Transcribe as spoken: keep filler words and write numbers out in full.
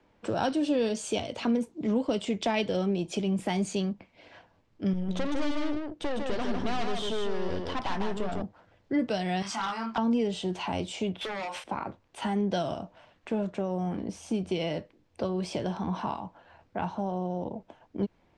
主要就是写他们如何去摘得米其林三星。嗯，中间就觉得很妙的是，他把那种日本人想要用当地的食材去做法餐的这种细节都写得很好，然后